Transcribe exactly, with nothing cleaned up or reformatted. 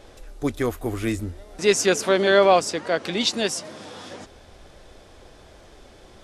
путевку в жизнь. Здесь я сформировался как личность.